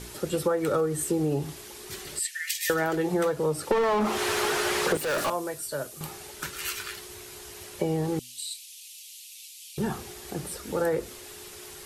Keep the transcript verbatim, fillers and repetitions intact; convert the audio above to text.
which is why you always see me scratching around in here like a little squirrel, because they're all mixed up. And yeah, that's what I